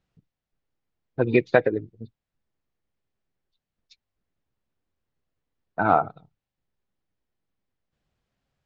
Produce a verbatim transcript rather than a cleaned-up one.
संगीत का चलेंगे। हाँ।